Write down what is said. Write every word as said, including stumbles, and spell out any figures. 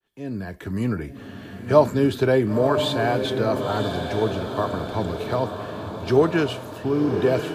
in that community. Health news today, more sad stuff out of the Georgia Department of Public Health. Georgia's flu death